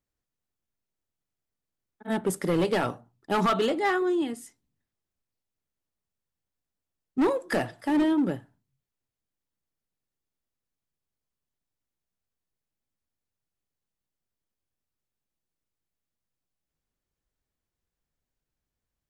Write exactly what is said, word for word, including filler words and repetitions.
Ah, pescar é legal. É um hobby legal, hein, esse? Nunca? Caramba.